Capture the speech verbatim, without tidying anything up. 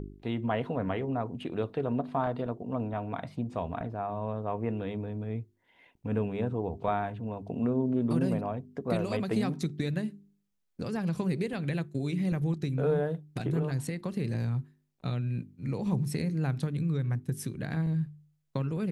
Thì máy không phải máy ông nào cũng chịu được, thế là mất file, thế là cũng lằng nhằng mãi, xin xỏ mãi, giáo giáo viên mới mới mới mới đồng ý là thôi bỏ qua. Nói chung là cũng như, như Ở đúng như mày đây, nói, tức cái là lỗi máy mà khi học tính. trực tuyến đấy, rõ ràng là không thể biết rằng đấy là cố ý hay là vô tình đúng Ơ không? đấy, Bản chịu thân thôi. là sẽ có thể là ờ, lỗ hổng sẽ làm cho những người mà thật sự đã có lỗi